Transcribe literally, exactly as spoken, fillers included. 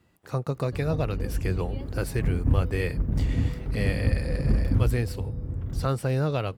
間隔空けながらですけど出せるまで、えーまあ、前走さんさいながら